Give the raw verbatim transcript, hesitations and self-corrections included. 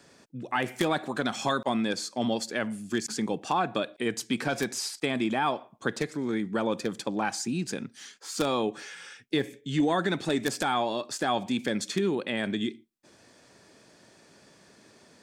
I feel like we're going to harp on this almost every single pod, but it's because it's standing out, particularly relative to last season. So if you are going to play this style style of defense too, and you,